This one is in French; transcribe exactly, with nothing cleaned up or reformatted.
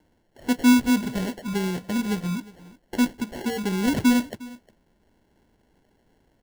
Cette musique date de environ constituée de neuf